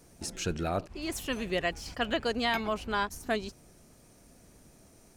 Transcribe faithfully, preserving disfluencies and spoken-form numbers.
sprzed lat. Jest czym wybierać. Każdego dnia można spędzić